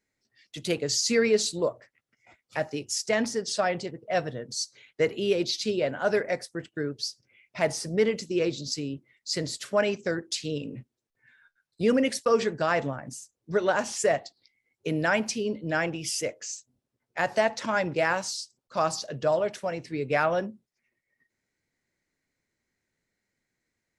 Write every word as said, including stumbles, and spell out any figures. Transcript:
to take a serious look at the extensive scientific evidence that E H T and other expert groups had submitted to the agency since twenty thirteen. Human exposure guidelines were last set in nineteen ninety-six. At that time, gas cost one dollar and twenty-three cents a gallon.